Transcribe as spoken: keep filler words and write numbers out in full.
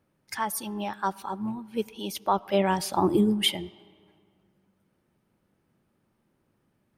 Casimir Afamo with his popular song Illusion.